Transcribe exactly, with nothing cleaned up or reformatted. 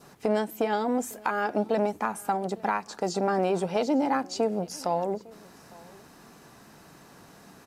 Financiamos a implementação de práticas de manejo regenerativo do solo.